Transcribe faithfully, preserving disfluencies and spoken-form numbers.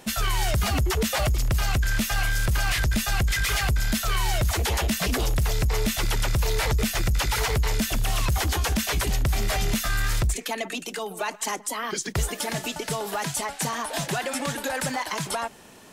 Kind of beat to go rat-ta-ta. It's the kind of beat to go rat-ta-ta. Why don't rude girl when I act rap?